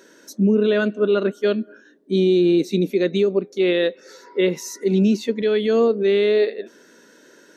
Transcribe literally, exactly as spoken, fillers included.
muy relevante para la región y significativo porque es el inicio, creo yo, de